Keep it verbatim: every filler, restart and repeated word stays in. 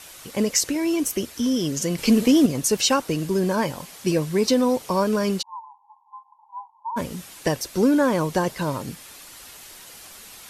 and experience the ease and convenience of shopping Blue Nile, the original online. That's Blue Nile dot com.